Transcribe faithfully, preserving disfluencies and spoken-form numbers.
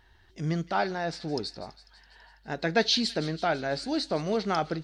ментальное свойство. Тогда чисто ментальное свойство можно определить